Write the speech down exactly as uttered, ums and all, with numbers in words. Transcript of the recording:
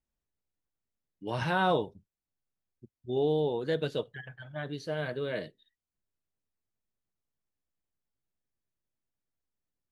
ว้าวโอ้ได้ประสบการณ์ทำหน้าพิซซ่าด้วย